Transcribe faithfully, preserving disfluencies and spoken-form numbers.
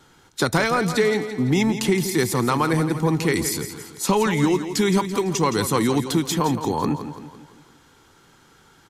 자, 다양한 디자인 밈 케이스에서 나만의 핸드폰 케이스, 서울 요트 협동조합에서 요트 체험권,